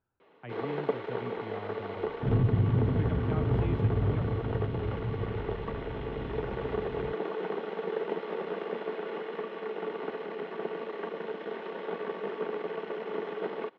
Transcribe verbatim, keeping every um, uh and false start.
Ideas at W P R dot org. Pick up a conversation.